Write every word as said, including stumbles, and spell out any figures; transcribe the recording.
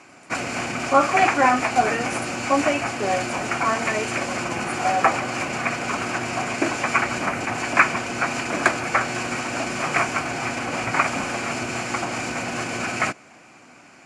More playground photos, homemade goods, and fun-raised animals are available.